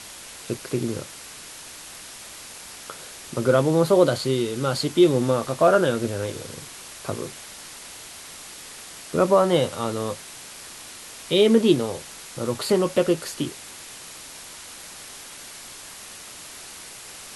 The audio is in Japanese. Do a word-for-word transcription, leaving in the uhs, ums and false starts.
スペック的には。まあ、グラボもそうだし、まあ シーピーユー もまあ関わらないわけじゃないよね。多分。グラボはね、あの、エーエムディー の ろくせんろっぴゃくエックスティー。